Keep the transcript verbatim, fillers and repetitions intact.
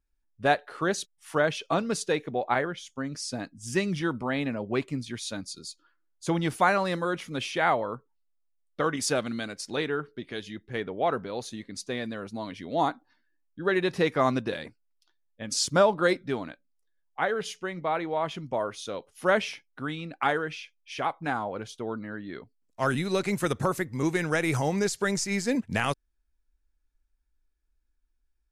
That crisp, fresh, unmistakable Irish Spring scent zings your brain and awakens your senses. So when you finally emerge from the shower, thirty-seven minutes later, because you pay the water bill so you can stay in there as long as you want, you're ready to take on the day. And smell great doing it. Irish Spring Body Wash and Bar Soap. Fresh, green, Irish. Shop now at a store near you. Are you looking for the perfect move-in ready home this spring season? Now